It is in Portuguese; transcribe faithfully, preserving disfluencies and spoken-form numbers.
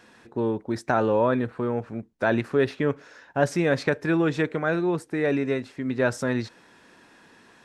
com, com o Stallone, foi um, um- ali foi acho que um- assim, acho que a trilogia que eu mais gostei ali, né, de filme de ação,